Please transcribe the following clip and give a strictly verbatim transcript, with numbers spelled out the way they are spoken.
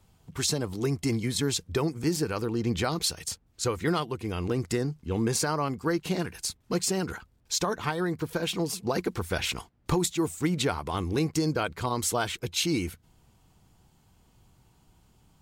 percent of LinkedIn users don't visit other leading job sites. So if you're not looking on LinkedIn, you'll miss out on great candidates like Sandra. Start hiring professionals like a professional. Post your free job on linkedin dot com slash achieve